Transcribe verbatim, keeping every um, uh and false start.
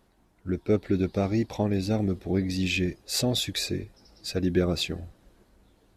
Le peuple de Paris prend les armes pour exiger, sans succès, sa libération.